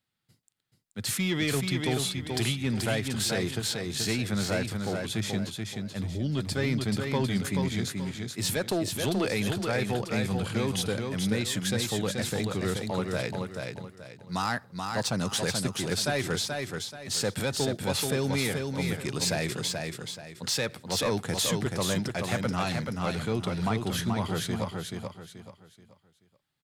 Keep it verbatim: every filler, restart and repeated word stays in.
Met vier wereldtitels, drieënvijftig zegens, zevenenvijftig pole positions en honderdtweeëntwintig podiumfinishes is Vettel zonder enige twijfel een van de grootste en meest succesvolle F één coureurs aller tijden. Maar dat zijn ook slechts de kille cijfers. En Seb Vettel was veel meer dan de kille cijfers. Want Seb was ook het supertalent uit Heppenheim, waar de grote Michael Schumacher zich